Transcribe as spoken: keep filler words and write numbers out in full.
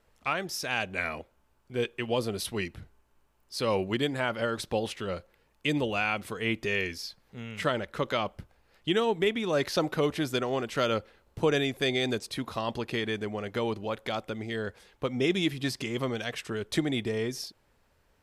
I'm sad now that it wasn't a sweep. So we didn't have Erik Spoelstra in the lab for eight days mm. trying to cook up. You know, maybe like some coaches, they don't want to try to put anything in that's too complicated. They want to go with what got them here. But maybe if you just gave them an extra too many days,